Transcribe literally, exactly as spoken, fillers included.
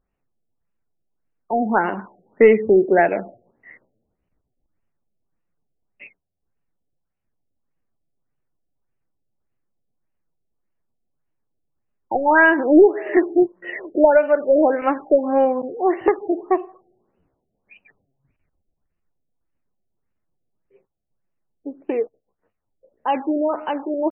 Ajá, sí, sí, claro. Ah, uh, claro, porque es el más común. Sí. Aquí no, aquí no